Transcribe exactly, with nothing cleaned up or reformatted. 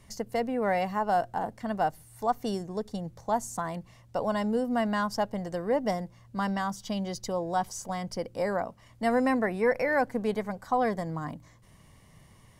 In February, I have a, a kind of a fluffy looking plus sign, but when I move my mouse up into the ribbon, my mouse changes to a left slanted arrow. Now remember, your arrow could be a different color than mine.